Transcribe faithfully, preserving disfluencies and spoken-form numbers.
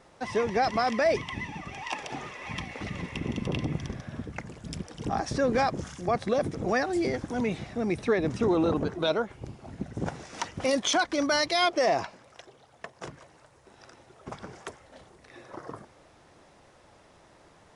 I still got my bait. I still got what's left. Well, yeah, let me let me thread him through a little bit better and chuck him back out there.